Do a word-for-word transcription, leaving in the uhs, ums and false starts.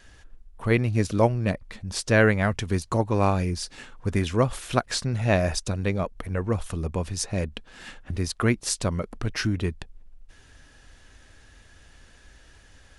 craning his long neck and staring out of his goggle eyes, with his rough flaxen hair standing up in a ruffle above his head, and his great stomach protruded.